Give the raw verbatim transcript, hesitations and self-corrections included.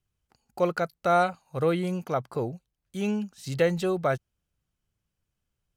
कलकात्ता रयिं क्लाबखौ इं जिदाइनजौ बाजि